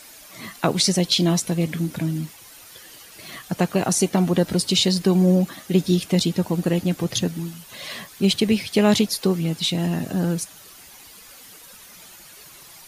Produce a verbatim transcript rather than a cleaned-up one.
A už se začíná stavět dům pro ně. A takhle asi tam bude prostě šest domů lidí, kteří to konkrétně potřebují. Ještě bych chtěla říct tu věc, že